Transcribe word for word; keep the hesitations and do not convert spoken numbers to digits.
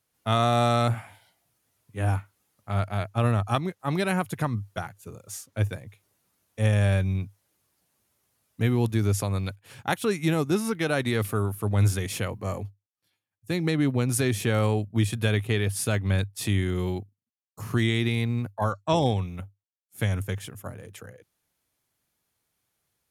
Uh, yeah. I I I don't know. I'm I'm gonna have to come back to this, I think. And maybe we'll do this on the ne- actually, you know, this is a good idea for for Wednesday's show, Bo. I think maybe Wednesday's show we should dedicate a segment to creating our own fan fiction Friday trade.